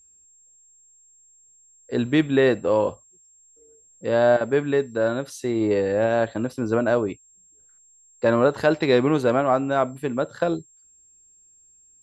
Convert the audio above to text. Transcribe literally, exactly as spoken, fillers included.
البي بليد، اه. يا بي بليد ده نفسي، يا كان نفسي من زمان قوي. كان ولاد خالتي جايبينه زمان وقعدنا نلعب بيه في المدخل.